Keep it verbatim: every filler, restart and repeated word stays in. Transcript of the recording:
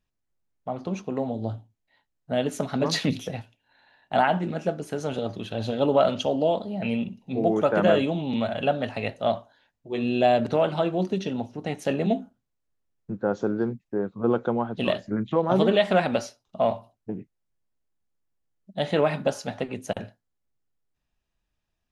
ما عملتهمش كلّهم والله، أنا لسه ما أصلًا! حمّلتش الماتلاب، أنا عندي الماتلاب بس لسه ما شغّلتوش، هاشغّله بقى إن شاء الله يعني من بُكرة كده وتعمله. يوم لَم الحاجات آه، وال بتوع الhigh voltage المفروض هيتسلّموا أنت سلِّمت فاضل لك كام واحد صح لأ، سلِّمتهم أنا فاضل عادي؟ لي آخر واحد بس، آه. آخر واحد بس محتاج يتسلّم.